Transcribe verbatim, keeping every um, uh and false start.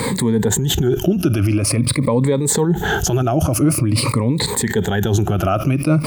wurde, dass nicht nur unter der Villa selbst gebaut werden soll, sondern auch auf öffentlichem Grund, ca. dreitausend Quadratmeter,